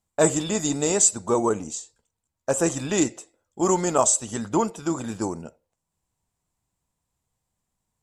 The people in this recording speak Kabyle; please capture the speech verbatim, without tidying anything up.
Agellid inna-as deg wawal-is: A tagellidt, ur umineɣ s tgeldunt d ugeldun.